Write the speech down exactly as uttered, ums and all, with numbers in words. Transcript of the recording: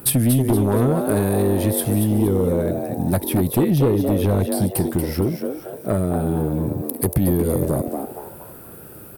suivi de loin, euh, j'ai suivi euh, l'actualité, j'ai déjà acquis quelques jeux, euh, et puis euh, voilà.